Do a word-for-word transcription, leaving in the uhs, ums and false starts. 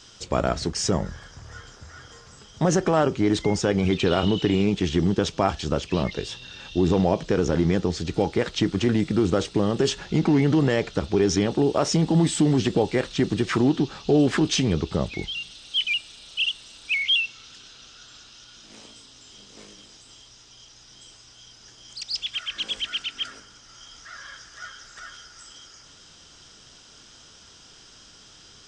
para a sucção. Mas é claro que eles conseguem retirar nutrientes de muitas partes das plantas. Os homópteras alimentam-se de qualquer tipo de líquidos das plantas, incluindo o néctar, por exemplo, assim como os sumos de qualquer tipo de fruto ou frutinha do campo.